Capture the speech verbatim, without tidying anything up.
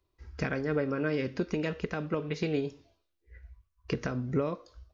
Caranya bagaimana? Yaitu tinggal kita blok di sini. Kita blok